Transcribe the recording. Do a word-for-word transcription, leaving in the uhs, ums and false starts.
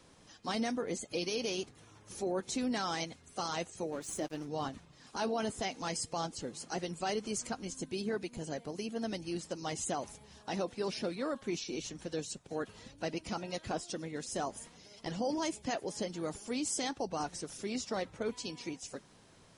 My number is eight eight eight, four two nine, five four seven one. I want to thank my sponsors. I've invited these companies to be here because I believe in them and use them myself. I hope you'll show your appreciation for their support by becoming a customer yourself. And Whole Life Pet will send you a free sample box of freeze-dried protein treats for